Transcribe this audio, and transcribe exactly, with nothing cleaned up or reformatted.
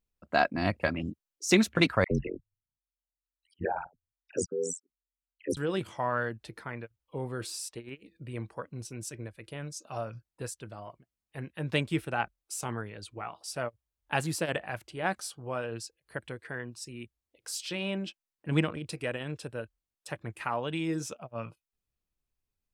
with that, Nick? I mean, seems pretty crazy. Yeah. It's, it's really hard to kind of overstate the importance and significance of this development. And, and thank you for that summary as well. So as you said, F T X was a cryptocurrency exchange, and we don't need to get into the technicalities of